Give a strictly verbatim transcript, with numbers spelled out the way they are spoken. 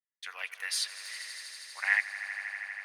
Are like this when I